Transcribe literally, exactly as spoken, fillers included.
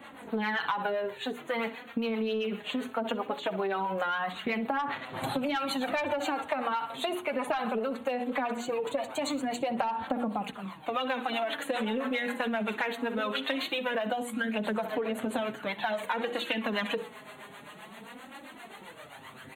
nie? Aby wszyscy mieli wszystko, czego potrzebują na święta. Przypomniało mi się, że każda siatka ma wszystkie te same produkty, każdy się mógł cieszyć na święta taką paczką. Pomagam, ponieważ chcę, nie lubię, chcemy, aby każdy był szczęśliwy, radosny, dlatego wspólnie spędzamy tutaj czas, aby te święta nam wszystko